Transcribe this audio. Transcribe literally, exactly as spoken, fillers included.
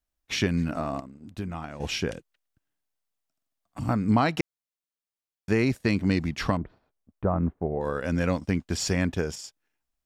um, denial shit. Um, my guess, they think maybe Trump's done for, and they don't think DeSantis